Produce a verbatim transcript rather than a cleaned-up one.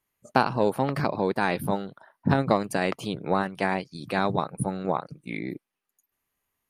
八號風球好大風，香港仔田灣街依家橫風橫雨